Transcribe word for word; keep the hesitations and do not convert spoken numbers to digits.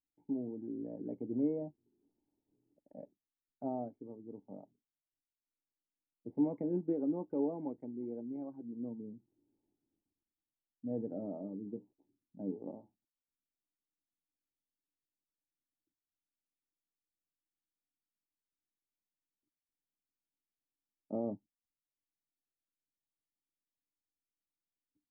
اسمه ال- الأكاديمية. اه شبه بظروفها. بس هما كانوا بيغنوها كوام، كان بيغنيها واحد منهم يعني. نادر، اه اه بالظبط. ايوه اه. اه